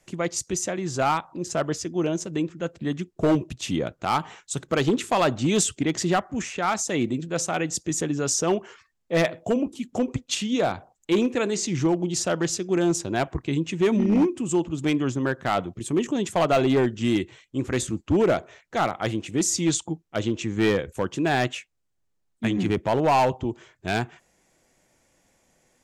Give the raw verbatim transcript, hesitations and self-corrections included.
que vai te especializar em cibersegurança dentro da trilha de CompTIA, tá? Só que para a gente falar disso, queria que você já puxasse aí, dentro dessa área de especialização, é, como que CompTIA entra nesse jogo de cibersegurança, né? Porque a gente vê muitos outros vendors no mercado, principalmente quando a gente fala da layer de infraestrutura, cara, a gente vê Cisco, a gente vê Fortinet, a uhum. gente vê Palo Alto, né?